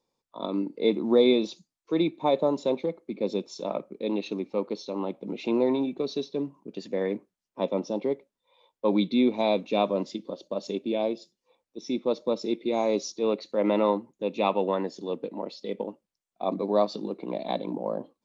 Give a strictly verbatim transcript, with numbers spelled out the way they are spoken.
Um, it Ray is pretty Python centric because it's uh, initially focused on like the machine learning ecosystem, which is very Python centric. But we do have Java and C plus plus A P Is. The C plus plus A P I is still experimental. The Java one is a little bit more stable, um, but we're also looking at adding more